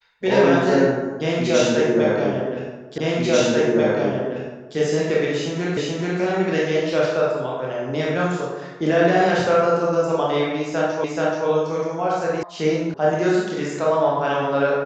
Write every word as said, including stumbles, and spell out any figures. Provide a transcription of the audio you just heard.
Bir de O bence ülkenin genç yaşta gitmek içindekilerle, önemli. Genç yaşta gitmek içindekilerle. önemli. Kesinlikle bilişimcilik önemli, bir de genç yaşta atılmak önemli. Niye biliyor musun? İlerleyen yaşlarda atıldığın zaman evliysen, ço çoluğun çocuğun varsa şeyin, hani diyorsun ki risk alamam, hani onları